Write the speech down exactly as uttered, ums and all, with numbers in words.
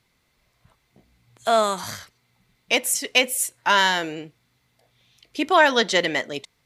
Ugh. It's, it's, um, people are legitimately